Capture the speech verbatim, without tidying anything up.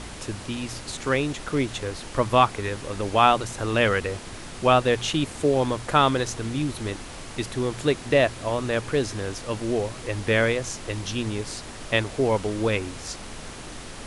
to these strange creatures, provocative of the wildest hilarity, while their chief form of commonest amusement is to inflict death on their prisoners of war in various ingenious and horrible ways.